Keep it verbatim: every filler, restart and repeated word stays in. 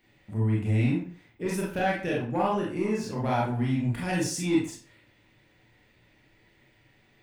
rivalry game is the fact that while it is a rivalry, you can kind of see it